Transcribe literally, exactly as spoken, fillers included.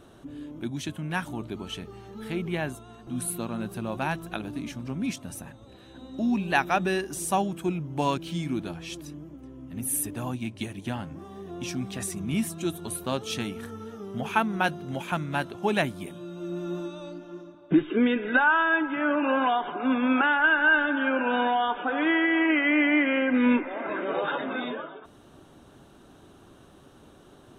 به گوشتون نخورده باشه، خیلی از دوستداران تلاوت البته ایشون رو میشناسن، او لقب صوت الباکی رو داشت، یعنی صدای گریان. ایشون کسی نیست جز استاد شیخ محمد محمد حلیل. بسم الله الرحمن الرحیم.